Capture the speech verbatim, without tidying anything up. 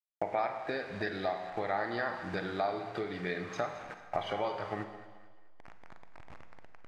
Fa parte della forania dell'Alto Livenza, a sua volta